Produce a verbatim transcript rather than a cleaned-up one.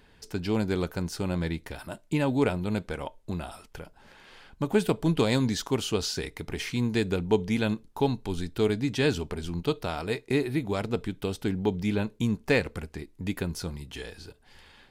stagione della canzone americana, inaugurandone però un'altra. Ma questo appunto è un discorso a sé che prescinde dal Bob Dylan compositore di jazz o presunto tale e riguarda piuttosto il Bob Dylan interprete di canzoni jazz.